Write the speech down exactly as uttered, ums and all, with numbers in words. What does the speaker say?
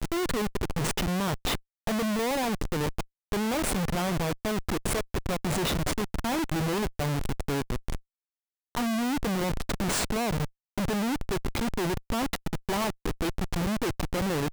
increase becomes too much, and the more I fill it, the less inclined I felt to accept the propositions so kindly made by Missus Davis. I knew the nerves to be strong, and believed that the people would fight for the flag that they pretended to venerate